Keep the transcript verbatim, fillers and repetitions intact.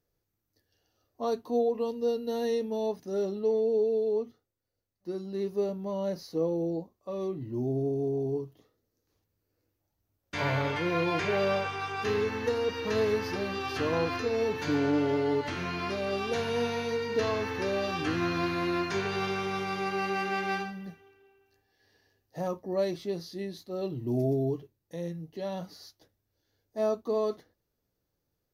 I called on the name of the Lord. Deliver my soul, O Lord. I will walk in the presence of the Lord, in the land of the living. How gracious is the Lord and just, our God.